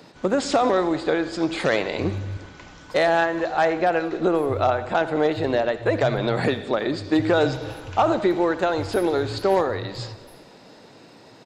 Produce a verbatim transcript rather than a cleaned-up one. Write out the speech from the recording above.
Well, this summer we started some training, and I got a little uh, confirmation that I think I'm in the right place, because other people were telling similar stories.